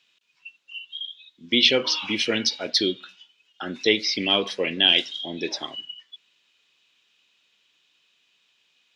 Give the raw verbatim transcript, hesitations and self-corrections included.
Bishop befriends Atuk and takes him out for a night on the town.